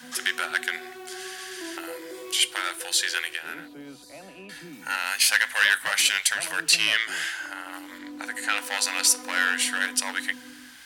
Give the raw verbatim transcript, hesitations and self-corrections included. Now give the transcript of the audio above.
to be back and um, just play that full season again. Uh, second part of your question in terms of our team, um, I think it kind of falls on us, the players, right? It's all we can.